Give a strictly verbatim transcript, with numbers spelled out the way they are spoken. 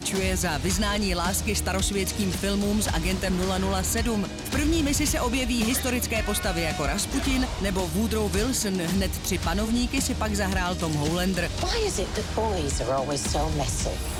Čuje za vyznání lásky starosovětským filmům s agentem nula nula sedm. V první misi se objeví historické postavy jako Rasputin nebo Woodrow Wilson. Hned tři panovníky si pak zahrál Tom Hollander. Why is it that boys are always so messy?